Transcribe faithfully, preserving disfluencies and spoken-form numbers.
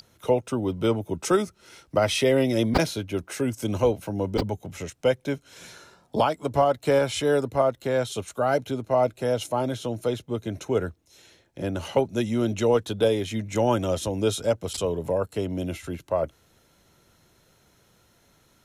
Culture with Biblical Truth by sharing a message of truth and hope from a biblical perspective. Like the podcast, share the podcast, subscribe to the podcast, find us on Facebook and Twitter, and hope that you enjoy today as you join us on this episode of R K Ministries Podcast.